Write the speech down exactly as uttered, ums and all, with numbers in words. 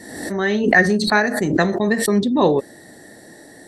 Mãe, a gente para assim, estamos conversando de boa.